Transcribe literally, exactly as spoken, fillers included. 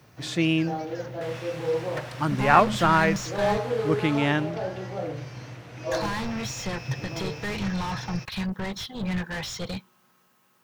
Seen on the outside looking in. Klein received a degree in law from Cambridge University.